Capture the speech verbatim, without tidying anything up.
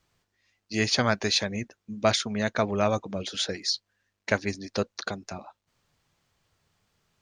I eixa mateixa nit va somiar que volava com els ocells, que fins i tot cantava.